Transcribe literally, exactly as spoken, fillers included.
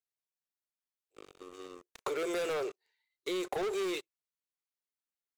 음, 그러면은 이 고기